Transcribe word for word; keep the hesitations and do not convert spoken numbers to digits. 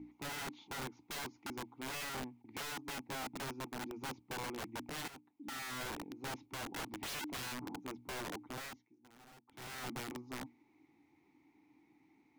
taneczny ekspres schizokronem. Gwiazdą tej imprezy będzie zespół Lady Punk i zespół Odwita, zespół ukraiński, znany na Ukrainie bardzo.